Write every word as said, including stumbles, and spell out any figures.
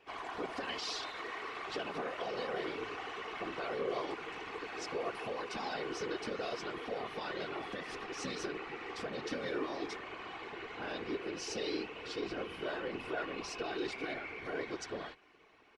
Good finish. Jennifer O'Leary from Barry Road scored four times in the two thousand four final in her fifth season, twenty-two-year-old. And you can see she's a very, very stylish player. Very good score.